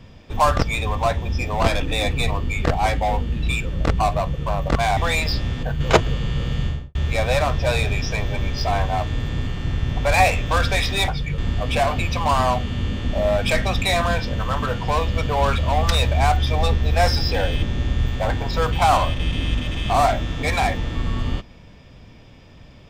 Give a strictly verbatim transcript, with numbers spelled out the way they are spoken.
parts of you that would likely see the light of day again would be your eyeballs and teeth that pop out the front of the map. Freeze. Yeah, they don't tell you these things when you sign up. But hey, first station of the I'll chat with you tomorrow. Uh, check those cameras and remember to close the doors only if absolutely necessary. Gotta conserve power. Alright, good night.